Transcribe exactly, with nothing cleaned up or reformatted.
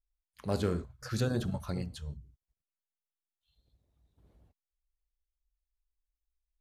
맞아요. 그 전에 정말 강했죠.